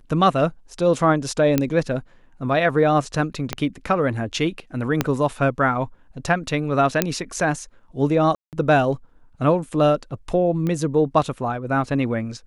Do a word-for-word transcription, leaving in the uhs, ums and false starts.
The mother, still trying to stay in the glitter, and by every art attempting to keep the colour in her cheek and the wrinkles off her brow, attempting, without any success, all the art of the bell, an old flirt, a poor miserable butterfly without any wings.